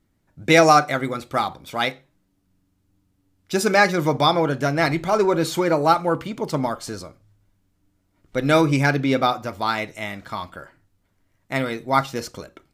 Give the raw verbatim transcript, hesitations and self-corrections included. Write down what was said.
bail out everyone's problems, right? Just imagine if Obama would have done that. He probably would have swayed a lot more people to Marxism. But no, he had to be about divide and conquer. Anyway, watch this clip.